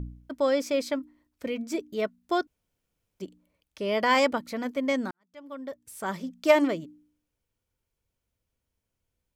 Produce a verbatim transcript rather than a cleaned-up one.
പോയ ശേഷം ഫ്രിഡ്ജ് എപ്പോ കേടായ ഭക്ഷണത്തിൻറെ നാറ്റം കൊണ്ട് സഹിക്കാൻ വയ്യ.